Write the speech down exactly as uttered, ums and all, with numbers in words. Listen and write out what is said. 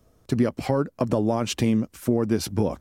to be a part of the launch team for this book.